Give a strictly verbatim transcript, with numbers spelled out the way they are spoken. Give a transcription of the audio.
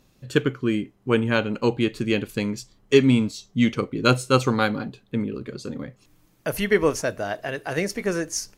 typically when you had an opiate to the end of things, it means utopia. That's that's where my mind immediately goes anyway. A few people have said that, and I think it's because it's